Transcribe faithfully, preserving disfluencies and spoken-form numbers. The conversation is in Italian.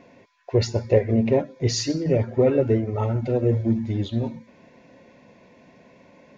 Questa tecnica è simile a quella dei mantra del buddismo.